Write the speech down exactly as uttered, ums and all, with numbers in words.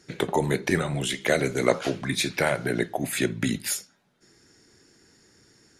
come tema musicale della pubblicità delle cuffie Beats.